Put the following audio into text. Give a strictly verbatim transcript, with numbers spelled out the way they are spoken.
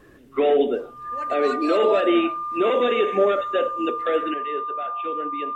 golden. I mean, nobody, nobody is more upset than the president is about children being